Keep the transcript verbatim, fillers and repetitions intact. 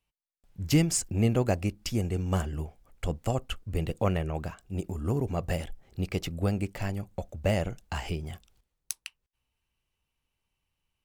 James nindoga gi tiende malo, to dhot bende onenoga ni oloro maber nikech gweng' gi kanyo ok ber ahinya.